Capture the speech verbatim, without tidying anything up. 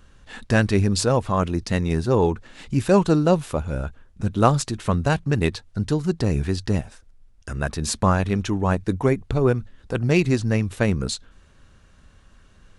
Dante himself hardly ten years old, he felt a love for her that lasted from that minute until the day of his death, and that inspired him to write the great poem that made his name famous,